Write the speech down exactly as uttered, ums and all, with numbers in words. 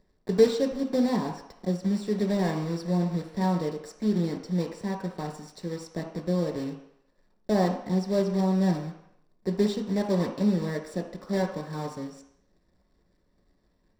The bishop had been asked, as Mister de Varenne was one who found it expedient to make sacrifices to respectability, but, as was well known, the bishop never went anywhere except to clerical houses.